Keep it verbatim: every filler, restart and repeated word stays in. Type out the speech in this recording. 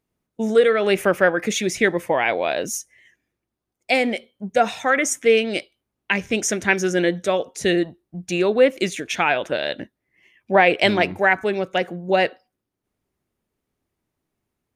literally for forever because she was here before I was. And the hardest thing I think sometimes as an adult to deal with is your childhood, right? And mm. like grappling with like what